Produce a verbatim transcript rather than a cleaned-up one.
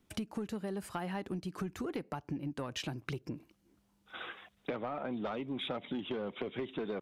die kulturelle Freiheit und die Kulturdebatten in Deutschland blicken? Er war ein leidenschaftlicher Verfechter der